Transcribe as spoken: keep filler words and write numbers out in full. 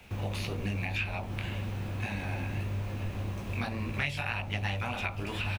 หกศูนย์หนึ่งนะครับมันไม่สะอาดยังไงบ้างล่ะครับคุณลูกค้า